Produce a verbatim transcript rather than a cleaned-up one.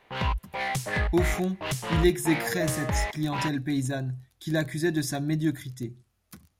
Au fond, il exécrait cette clientèle paysanne, qu'il accusait de sa médiocrité.